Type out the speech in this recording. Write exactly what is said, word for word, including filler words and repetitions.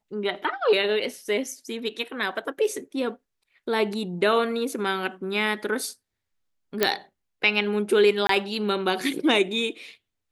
nggak tahu ya spesifiknya kenapa, tapi setiap lagi down nih semangatnya, terus nggak pengen munculin lagi, membangkit lagi,